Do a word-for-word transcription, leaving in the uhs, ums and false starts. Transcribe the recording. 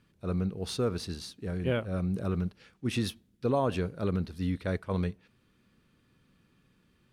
element or services you know, yeah. um, element, which is the larger element of the U K economy.